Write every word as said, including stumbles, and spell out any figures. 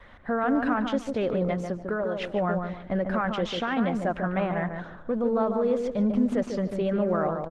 Her unconscious stateliness of girlish form and the conscious shyness of her manner were the loveliest inconsistency in the world.